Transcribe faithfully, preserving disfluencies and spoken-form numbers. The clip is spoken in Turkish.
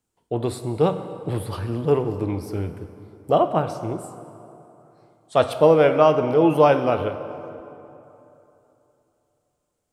Odasında uzaylılar olduğunu söyledi. Ne yaparsınız? Saçmalama evladım, ne uzaylıları?